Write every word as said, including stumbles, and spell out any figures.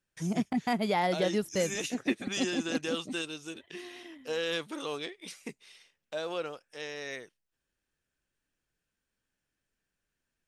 Ya, ya de Ay, usted. sí, sí, de, de ustedes. Sí. Eh, perdón, ¿eh? Eh, bueno, eh,